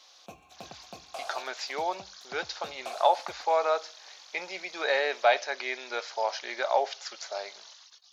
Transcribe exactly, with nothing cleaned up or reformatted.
Die Kommission wird von Ihnen aufgefordert, individuell weitergehende Vorschläge aufzuzeigen.